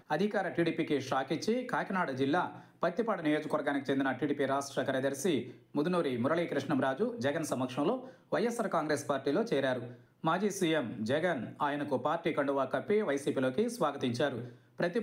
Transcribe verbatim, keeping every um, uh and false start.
అధికార టీడీపీకి షాక్ ఇచ్చి కాకినాడ జిల్లా పత్తిపాడు నియోజకవర్గానికి చెందిన టీడీపీ రాష్ట్ర కార్యదర్శి ముదునూరి మురళీకృష్ణంరాజు జగన్ సమక్షంలో వైఎస్ఆర్ కాంగ్రెస్ పార్టీలో చేరారు. మాజీ సీఎం జగన్ ఆయనకు పార్టీ కండువా కప్పి వైసీపీలోకి స్వాగతించారు. ప్రతి